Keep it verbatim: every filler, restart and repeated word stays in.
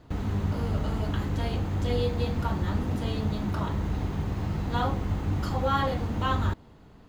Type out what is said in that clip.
เออเอออ่ะใจใจเย็นๆก่อนนะมึงใจเย็นๆก่อนแล้วเขาว่าอะไรมึงบ้างอ่ะ